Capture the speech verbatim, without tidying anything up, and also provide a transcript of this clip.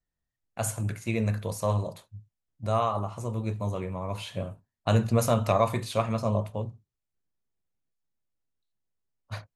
اسهل بكتير انك توصلها للاطفال. ده على حسب وجهة نظري، ما اعرفش يعني. هل انت مثلا تعرفي تشرحي مثلا للاطفال؟